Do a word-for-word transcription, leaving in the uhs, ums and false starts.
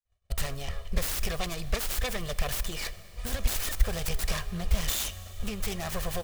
Bez skierowania i bez wskazań lekarskich. Zrobisz wszystko dla dziecka. My też. Więcej na w w w